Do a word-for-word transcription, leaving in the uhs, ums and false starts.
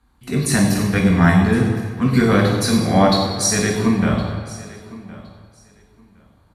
im Zentrum der Gemeinde und gehört zum Ort Serekunda.